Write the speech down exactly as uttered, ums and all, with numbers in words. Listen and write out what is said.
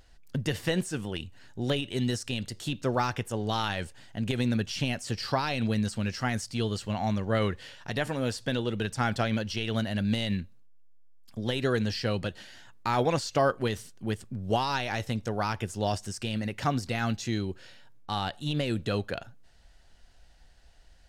defensively late in this game to keep the Rockets alive and giving them a chance to try and win this one, to try and steal this one on the road. I definitely want to spend a little bit of time talking about Jalen and Amin later in the show, but I want to start with with why I think the Rockets lost this game, and it comes down to uh, Ime Udoka.